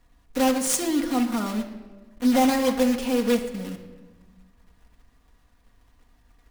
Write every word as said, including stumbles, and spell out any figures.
But I will soon come home, and then I will bring Kay with me.